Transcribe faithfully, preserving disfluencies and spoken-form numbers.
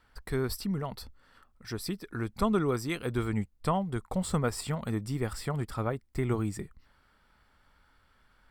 que stimulante. Je cite, « Le temps de loisir est devenu temps de consommation et de diversion du travail taylorisé. »